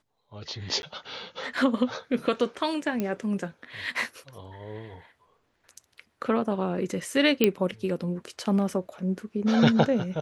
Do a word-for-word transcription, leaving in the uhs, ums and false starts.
아 진짜? 그것도 통장이야 통장. 어. 그러다가 이제 쓰레기 버리기가 너무 귀찮아서 관두긴 했는데